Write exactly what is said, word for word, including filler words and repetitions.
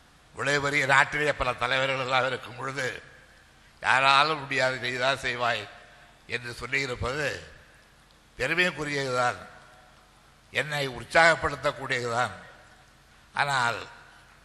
இவ்வளவு பெரிய நாட்டிலே பல தலைவர்களாக இருக்கும் பொழுது யாராலும் முடியாது செய்தால் செய்வாய் என்று சொல்லியிருப்பது பெருமைக்குரியதுதான், என்னை உற்சாகப்படுத்தக்கூடியதுதான். ஆனால்